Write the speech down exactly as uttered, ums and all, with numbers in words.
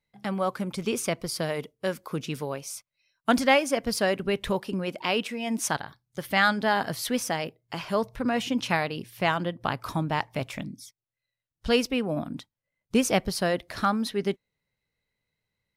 and welcome to this episode of Coogee Voice. On today's episode, we're talking with Adrian Sutter, the founder of Swiss eight, a health promotion charity founded by combat veterans. Please be warned, this episode comes with a